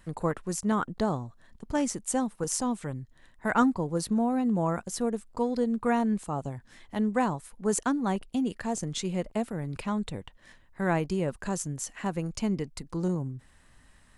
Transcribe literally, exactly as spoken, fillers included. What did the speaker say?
Court was not dull. The place itself was sovereign. Her uncle was more and more a sort of golden grandfather, and Ralph was unlike any cousin she had ever encountered, her idea of cousins having tended to gloom.